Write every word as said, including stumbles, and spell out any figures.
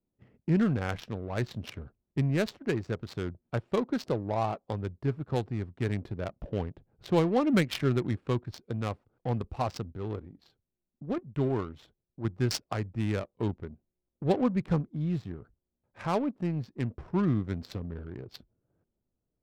International licensure. In yesterday's episode, I focused a lot on the difficulty of getting to that point, so I want to make sure that we focus enough on the possibilities. What doors would this idea open? What would become easier? How would things improve in some areas?